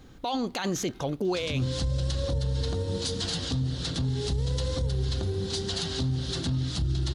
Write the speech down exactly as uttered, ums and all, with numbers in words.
ป้องกันสิทธิ์ของกูเอง